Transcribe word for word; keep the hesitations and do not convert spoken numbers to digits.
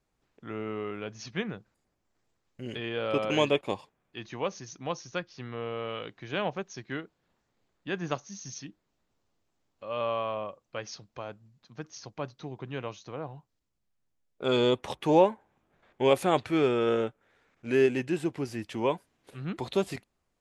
le, la discipline. Hmm. Et, Totalement euh, d'accord. et tu vois, c'est, moi, c'est ça qui me, que j'aime en fait, c'est que il y a des artistes ici, euh, bah ils sont pas, en fait, ils sont pas du tout reconnus à leur juste valeur, hein. Euh, pour toi, on va faire un peu euh, les, les deux opposés, tu vois. Mhm. Pour toi, c'est